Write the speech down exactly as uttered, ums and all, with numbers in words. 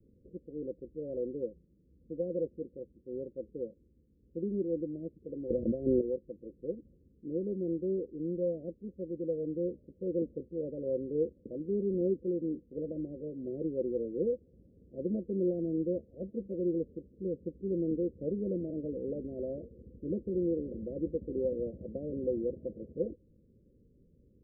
புதுச்சேரியில் புற்றுவால் வந்து சுகாதார சீர்கேடு ஏற்பட்டு குடிநீர் வந்து மாசுபடும் ஒரு அபாயம் ஏற்பட்டிருக்கு. மேலும் வந்து இந்த ஆட்சி பகுதியில் வந்து குப்பைகள் கொட்டுவதால் வந்து பல்வேறு நோய்களின் புகலிடமாக மாறி வருகிறது. அது மட்டும் இல்லாமல் வந்து ஆற்றுப்பகுதிகளை சுற்றி சுற்றிலும் வந்து கருவேல மரங்கள் உள்ளதுனால நிலத்தடி நீர் பாதிக்கக்கூடிய அபாய நிலை ஏற்பட்டிருக்கு.